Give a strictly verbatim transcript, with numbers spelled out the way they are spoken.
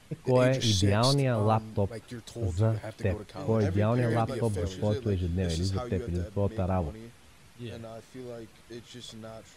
Кой е идеалният лаптоп за теб? Кой е идеалният лаптоп за твоето ежедневие или за теб или за твоята работа?